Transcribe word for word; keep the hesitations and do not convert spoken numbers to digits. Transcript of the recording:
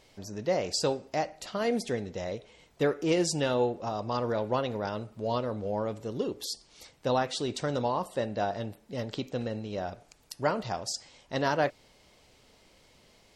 of the day. So at times during the day, there is no uh, monorail running around one or more of the loops. They'll actually turn them off and uh, and and keep them in the uh, roundhouse, and not a